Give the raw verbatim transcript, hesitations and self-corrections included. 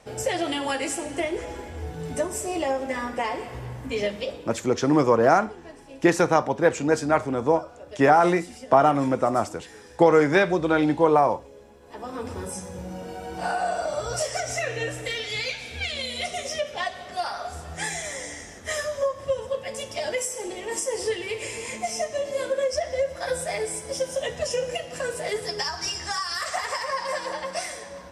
Σε j'en ai au moins des centaines. Danser lors d'un bal. Déjà vu. Να τις φιλοξενούμε δωρεάν και θα αποτρέψουν έτσι να έρθουν εδώ και άλλοι παράνομοι μετανάστες. Κοροϊδεύουν τον ελληνικό λαό. Je serai toujours qu'une princesse de Mardi Gras.